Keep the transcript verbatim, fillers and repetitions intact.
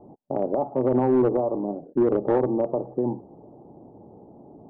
Agafa de nou les armes i retorna per sempre.